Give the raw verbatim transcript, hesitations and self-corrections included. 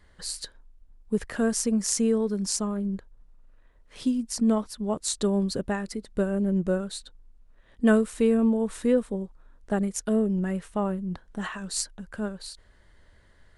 with cursing sealed and signed, heeds not what storms about it burn and burst. No fear more fearful than its own may find the house accursed.